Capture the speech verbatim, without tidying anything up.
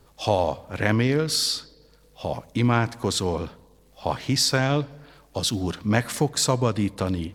Ha remélsz, ha imádkozol, ha hiszel, az Úr meg fog szabadítani,